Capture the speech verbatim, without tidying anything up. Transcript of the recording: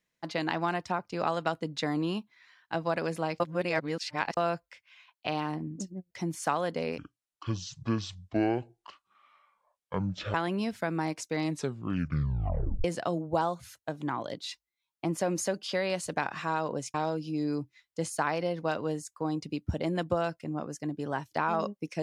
imagine. I want to talk to you all about the journey of what it was like putting a real book and mm-hmm. consolidate. Because this book, I'm t- telling you from my experience of reading, is a wealth of knowledge. And so I'm so curious about how it was, how you decided what was going to be put in the book and what was going to be left out, mm-hmm. because